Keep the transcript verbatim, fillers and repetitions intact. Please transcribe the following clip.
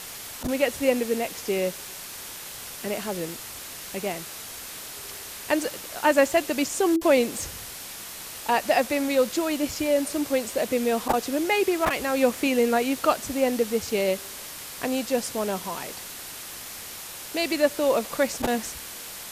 And we get to the end of the next year, and it hasn't, again. And as I said, there'll be some points uh, that have been real joy this year and some points that have been real hardship. And maybe right now you're feeling like you've got to the end of this year and you just want to hide. Maybe the thought of Christmas